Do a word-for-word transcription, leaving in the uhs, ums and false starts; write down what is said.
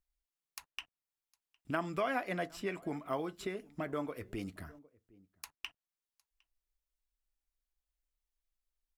Nam Dhoya en achiel kuom aoche madongo e piny ka.